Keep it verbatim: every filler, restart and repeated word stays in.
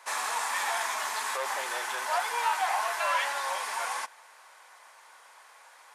Propane engine.